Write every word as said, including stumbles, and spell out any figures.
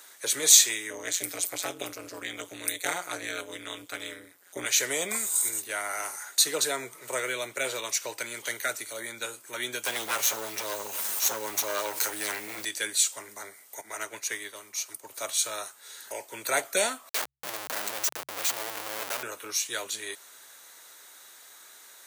És més, si ho haguessin traspassat, doncs ens ho haurien de comunicar. A dia d'avui no en tenim coneixement. Ja... Sí que els vam requerir a l'empresa doncs, que el tenien tancat i que l'havien de, l'havien de tenir obert segons el, segons el que havien dit ells quan van, quan van aconseguir doncs, emportar-se el contracte. Nosaltres ja els hi...